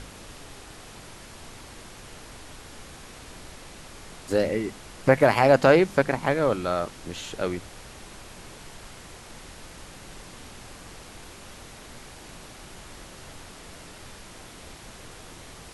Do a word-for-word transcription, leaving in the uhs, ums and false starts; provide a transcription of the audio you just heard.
زي ايه؟ فاكر حاجة؟ طيب فاكر حاجة ولا مش قوي؟